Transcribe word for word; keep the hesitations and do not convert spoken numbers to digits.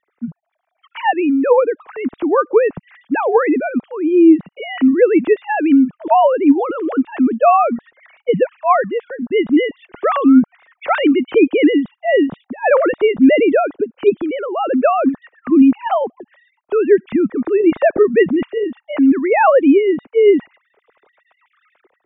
Having no other clients to work with, not worried about employees, and really just having quality one-on-one time with dogs is a far different business from trying to take in as, as I don't want to say as many dogs, but taking in a lot of dogs who need help. Those are two completely separate businesses, and the reality is, is